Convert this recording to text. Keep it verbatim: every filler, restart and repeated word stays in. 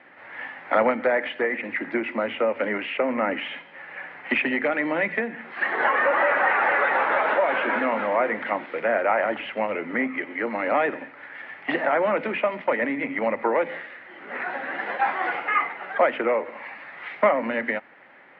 And I went backstage, introduced myself, and he was so nice. He said, "You got any money, kid?" Oh, I said, no, no, I didn't come for that. I, I just wanted to meet you. You're my idol. He said, "I want to do something for you. Anything? You want a broad?" Oh, I said, "Oh, well, maybe."